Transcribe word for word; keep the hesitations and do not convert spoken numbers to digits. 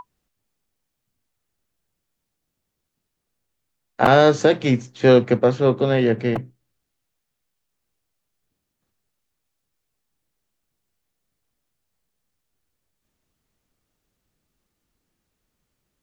Ah, Saki, cho- ¿qué pasó con ella? ¿Qué?